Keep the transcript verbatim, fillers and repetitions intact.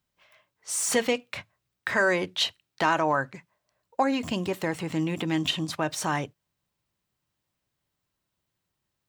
civic courage dot org, or you can get there through the New Dimensions website.